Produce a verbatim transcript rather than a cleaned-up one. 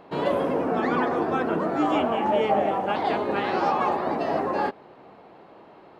なかなかおばあちゃん美人に見えるようになっちゃったよ。